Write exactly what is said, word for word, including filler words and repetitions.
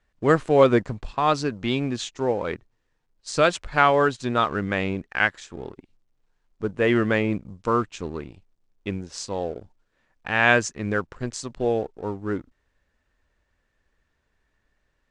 wherefore the composite being destroyed, such powers do not remain actually, but they remain virtually in the soul, as in their principle or root.